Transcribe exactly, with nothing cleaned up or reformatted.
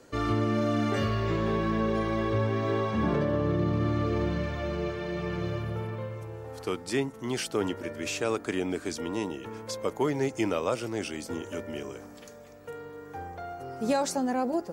В тот день ничто не предвещало коренных изменений в спокойной и налаженной жизни Людмилы. Я ушла на работу,